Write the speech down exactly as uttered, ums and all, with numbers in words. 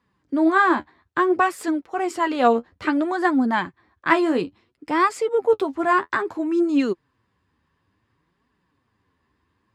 नङा, आं बासजों फरायसालियाव थांनो मोजां मोना। आइयै, गासैबो गथ'फोरा आंखौ मिनियो।